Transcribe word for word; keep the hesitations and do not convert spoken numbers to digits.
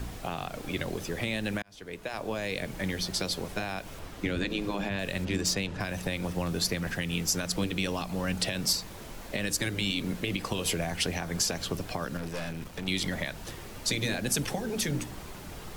uh, you know, with your hand and masturbate that way, and, and you're successful with that, you know, then you can go ahead and do the same kind of thing with one of those stamina trainings, and that's going to be a lot more intense, and it's going to be maybe closer to actually having sex with a partner than, than using your hand. So you do that. And it's important to